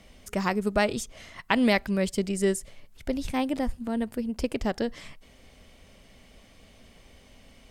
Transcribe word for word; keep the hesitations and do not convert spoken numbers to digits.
Gehagel, wobei ich anmerken möchte, dieses, ich bin nicht reingelassen worden, obwohl ich ein Ticket hatte.